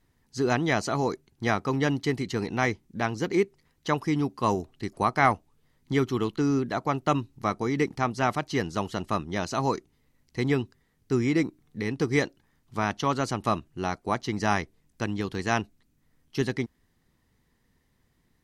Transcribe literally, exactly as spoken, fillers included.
Dự án nhà xã hội, nhà công nhân trên thị trường hiện nay đang rất ít, trong khi nhu cầu thì quá cao. Nhiều chủ đầu tư đã quan tâm và có ý định tham gia phát triển dòng sản phẩm nhà xã hội. Thế nhưng, từ ý định đến thực hiện và cho ra sản phẩm là quá trình dài, cần nhiều thời gian. Chuyên gia kinh